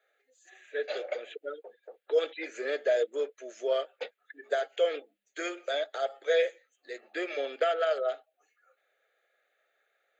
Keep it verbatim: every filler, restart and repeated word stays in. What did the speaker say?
cette conscience quand il venait d'arriver au pouvoir, d'attendre deux, hein, après les deux mandats là, là,